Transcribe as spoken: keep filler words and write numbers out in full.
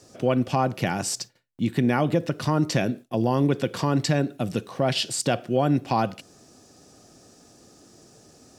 One podcast, you can now get the content along with the content of the Crush Step One podcast.